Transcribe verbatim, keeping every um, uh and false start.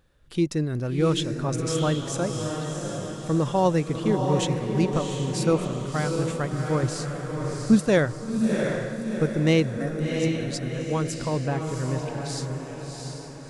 Keaton and Alyosha caused a slight excitement. From the hall they could hear Groshika leap up from the sofa and cry out in a frightened voice, "Who's there?" Who's there? But the maid met the visitors and at once called back to her mistress.